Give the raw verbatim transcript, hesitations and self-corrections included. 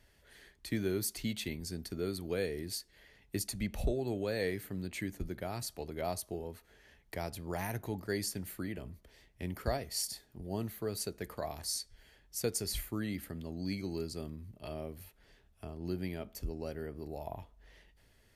to those teachings and to those ways is to be pulled away from the truth of the gospel, the gospel of God's radical grace and freedom in Christ, won for us at the cross, sets us free from the legalism of uh, living up to the letter of the law.